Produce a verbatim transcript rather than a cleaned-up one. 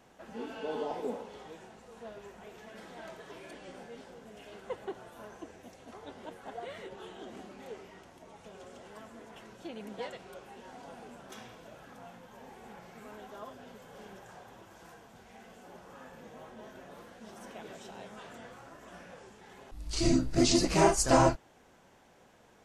Goes off for it. Can't even get it. Just camera shy. Two pictures of cat stock.